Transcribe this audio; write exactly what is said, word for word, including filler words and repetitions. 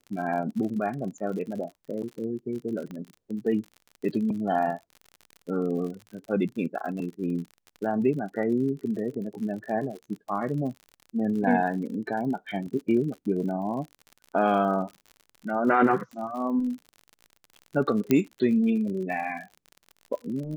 mà buôn bán làm sao để mà đạt cái cái cái cái lợi nhuận của công ty. Thì tuy nhiên là ừ, thời điểm hiện tại này thì Lan biết là cái kinh tế thì nó cũng đang khá là suy thoái đúng không? Nên Ừ. là những cái mặt hàng thiết yếu mặc dù nó ờ, nó nó nó nó nó cần thiết, tuy nhiên là vẫn